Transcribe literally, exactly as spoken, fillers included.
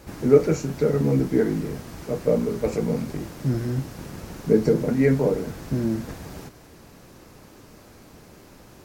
il lotta sul terremoto di Pieria, papà del Passamonti, mentre va lì in fuori.